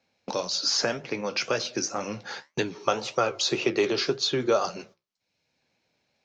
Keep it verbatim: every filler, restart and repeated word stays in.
aus Sampling und Sprechgesang nimmt manchmal psychedelische Züge an.